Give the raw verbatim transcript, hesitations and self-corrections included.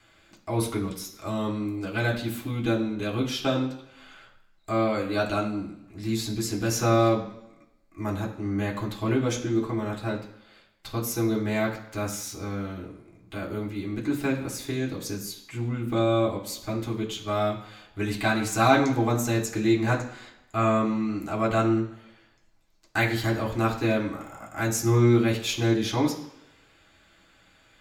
ausgenutzt. Ähm, relativ früh dann der Rückstand. Äh, ja, dann lief es ein bisschen besser. Man hat mehr Kontrolle über das Spiel bekommen. Man hat halt trotzdem gemerkt, dass äh, da irgendwie im Mittelfeld was fehlt. Ob es jetzt Jul war, ob es Pantovic war, will ich gar nicht sagen, woran es da jetzt gelegen hat. Ähm, aber dann eigentlich halt auch nach dem eins null recht schnell die Chance.